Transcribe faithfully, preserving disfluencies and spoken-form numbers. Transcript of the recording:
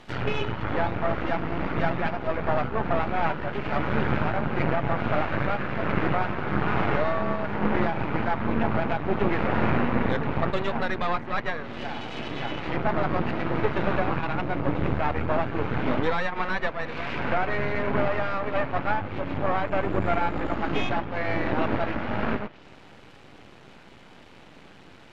yang yang yang diangkat oleh Bawaslu melanggar. Jadi kami sekarang tidak melakukan terlibat seperti yang kita punya perda kutu gitu. Jadi petunjuk dari Bawaslu aja ya? Ya, ya. Kita melakukan eksekusi sesuai dengan arahan dan petunjuk dari Bawaslu. Wilayah mana aja Pak ini? Dari wilayah wilayah kota, mulai dari bundaran Senopati sampai Alam Sari.